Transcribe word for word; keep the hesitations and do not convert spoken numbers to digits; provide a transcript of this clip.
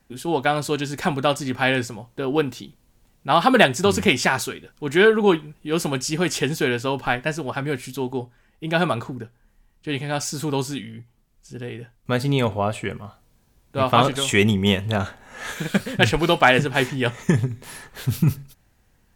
比如说我刚刚说就是看不到自己拍了什么的问题，然后他们两只都是可以下水的、嗯、我觉得如果有什么机会潜水的时候拍，但是我还没有去做过，应该会蛮酷的，就你看看四处都是鱼之类的。蛮幸你有滑雪吗？对啊，滑雪就雪里面这样那全部都白的是拍屁啊